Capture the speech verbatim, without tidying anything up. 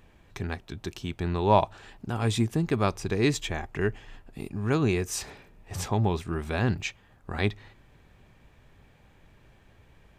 connected to keeping the law. Now, as you think about today's chapter, really it's it's almost revenge, right?